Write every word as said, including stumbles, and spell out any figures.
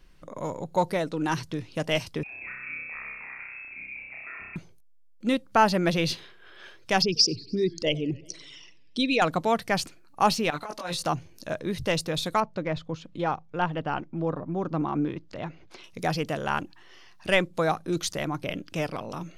kokeiltu, nähty ja tehty. Nyt pääsemme siis käsiksi myytteihin. Kivijalka-podcast asiaa katoista yhteistyössä Kattokeskus ja lähdetään mur- murtamaan myyttejä ja käsitellään remppoja yksi teema kerrallaan.